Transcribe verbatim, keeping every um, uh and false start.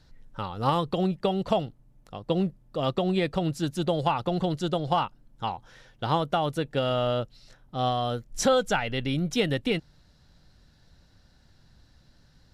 好，然后工工控啊工呃工业控制自动化，工控自动化，好，然后到这个呃车载的零件的电。